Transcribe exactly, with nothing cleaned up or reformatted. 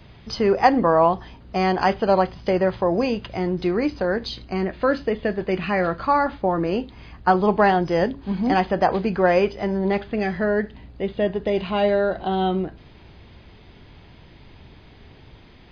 to Edinburgh, and I said I'd like to stay there for a week and do research. And at first they said that they'd hire a car for me. Uh, Little Brown did, mm-hmm. and I said that would be great. And then the next thing I heard, they said that they'd hire um,